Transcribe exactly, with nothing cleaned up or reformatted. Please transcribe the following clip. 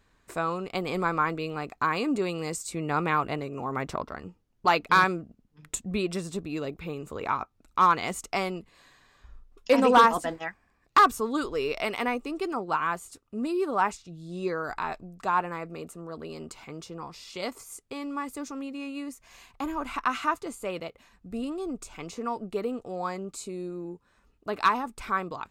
phone and in my mind being like, I am doing this to numb out and ignore my children. Like, mm-hmm. I'm to be just to be like painfully op- honest. And in I the think last, we've all been there. Absolutely. And and I think in the last, maybe the last year, uh, God and I have made some really intentional shifts in my social media use. And I would ha- I have to say that being intentional, getting on to, like, I have time blocks.